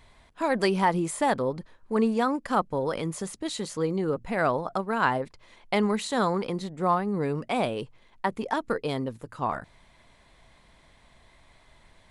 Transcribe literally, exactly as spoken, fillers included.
Hardly had he settled when a young couple in suspiciously new apparel arrived and were shown into drawing room A at the upper end of the car.